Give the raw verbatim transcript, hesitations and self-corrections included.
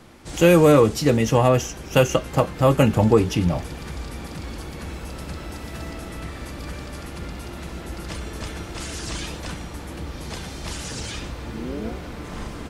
所以我有记得没错，他会再刷，他他会跟你同归于尽哦。